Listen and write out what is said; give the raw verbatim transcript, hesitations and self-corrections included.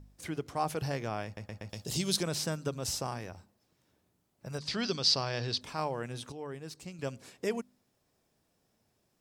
through the prophet Haggai that he was going to send the Messiah. And that through the Messiah, his power and his glory and his kingdom, it would